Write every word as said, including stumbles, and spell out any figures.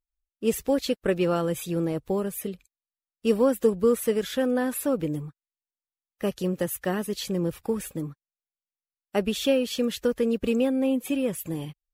Из почек пробивалась юная поросль, и воздух был совершенно особенным, каким-то сказочным и вкусным, обещающим что-то непременно интересное